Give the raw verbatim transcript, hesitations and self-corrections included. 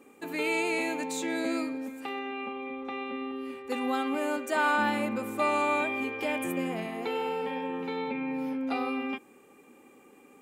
Reveal the truth that one will die before he gets there.